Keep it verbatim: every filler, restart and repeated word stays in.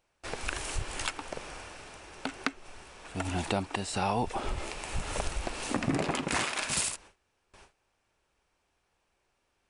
So I'm going to dump this out.